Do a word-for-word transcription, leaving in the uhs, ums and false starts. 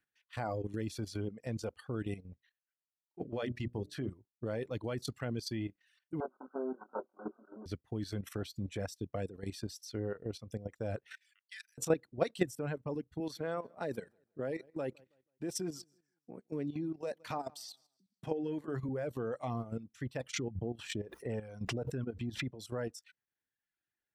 how racism ends up hurting white people too, right? Like white supremacy is a poison first ingested by the racists or, or something like that. It's like white kids don't have public pools now either, right? Like this is when you let cops pull over whoever on pretextual bullshit and let them abuse people's rights.